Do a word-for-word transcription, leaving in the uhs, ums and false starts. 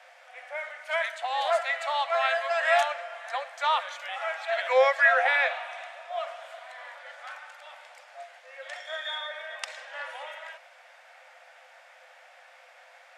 Stay tall, stay tall, Brian. Move around. Don't duck. It's going to go over your head.